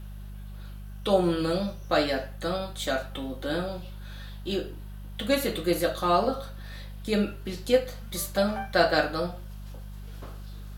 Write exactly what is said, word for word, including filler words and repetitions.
томның, баяттың, чартудың. И түгезе-түгезе қалық, кем білтет, пистың, тадардың